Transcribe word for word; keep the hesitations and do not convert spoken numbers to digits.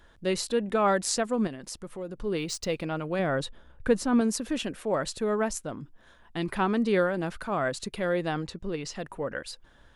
They stood guard several minutes before the police, taken unawares, could summon sufficient force to arrest them, and commandeer enough cars to carry them to police headquarters.